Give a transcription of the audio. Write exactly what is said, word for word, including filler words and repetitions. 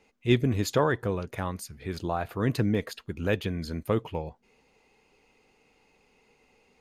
Even historical accounts of his life are intermixed with legends and folklore.